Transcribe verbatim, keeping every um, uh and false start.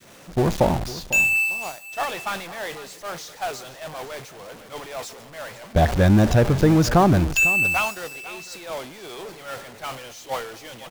or false. All right. Charlie finally married his first cousin, Emma Wedgwood. Nobody else would marry him. Back then, that type of thing was common. The founder of the A C L U, the American Communist Lawyers Union,